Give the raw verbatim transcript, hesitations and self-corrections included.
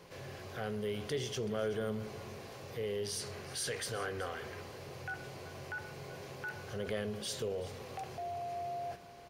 and the digital modem is six ninety-nine. And again, store.